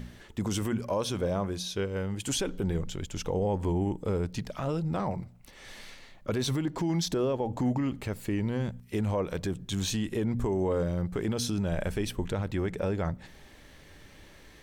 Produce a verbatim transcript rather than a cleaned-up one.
Det kunne selvfølgelig også være, hvis, øh, hvis du selv bliver nævnt, så hvis du skal overvåge øh, dit eget navn. Og det er selvfølgelig kun steder, hvor Google kan finde indhold, at det, det vil sige inde på, øh, på indersiden af, af Facebook, der har de jo ikke adgang.